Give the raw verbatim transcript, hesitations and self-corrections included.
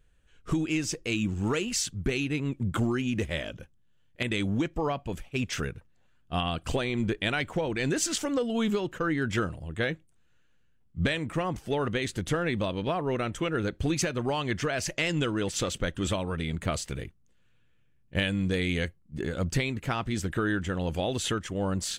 who is a race-baiting greedhead and a whipper-up of hatred, uh, claimed, and I quote, and this is from the Louisville Courier-Journal, okay? Ben Crump, Florida-based attorney, blah, blah, blah, wrote on Twitter that police had the wrong address and the real suspect was already in custody. And they uh, obtained copies, the Courier-Journal, of all the search warrants